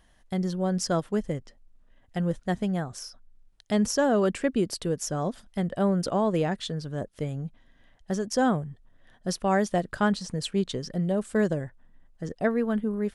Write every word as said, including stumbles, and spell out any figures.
and is oneself with it, and with nothing else, and so attributes to itself, and owns all the actions of that thing, as its own, as far as that consciousness reaches, and no further, as everyone who